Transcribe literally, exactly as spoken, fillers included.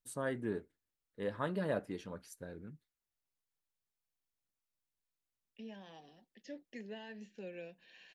olsaydı e, hangi hayatı yaşamak isterdin? Ya çok güzel bir soru.